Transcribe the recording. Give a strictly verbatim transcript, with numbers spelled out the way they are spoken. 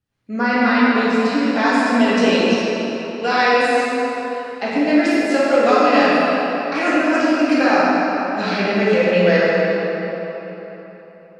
My mind moves too fast to meditate. Lies. I can never sit still for long enough. I don't know what to think about. Ugh, I never get anywhere.